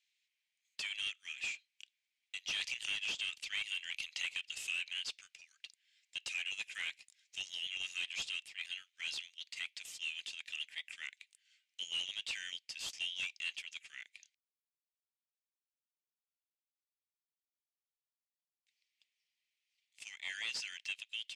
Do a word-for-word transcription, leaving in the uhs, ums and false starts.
Do not rush. Injecting Hydrostop three hundred can take up to five minutes per port. The tighter the crack, the longer the Hydrostop three hundred resin will take to flow into the concrete crack. Allow the material to slowly enter the crack. For areas that are difficult to